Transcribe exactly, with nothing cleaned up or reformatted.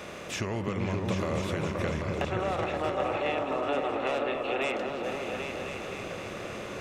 شعوب المنطقة أخي الكريم. بسم الله الرحمن الرحيم. مولانا الهادي الكريم